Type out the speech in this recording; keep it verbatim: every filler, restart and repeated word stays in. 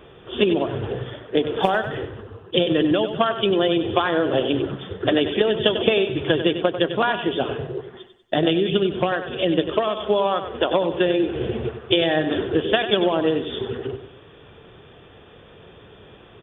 Seymour. They park in the no parking lane, fire lane, and they feel it's okay because they put their flashers on. And they usually park in the crosswalk, the whole thing. And the second one is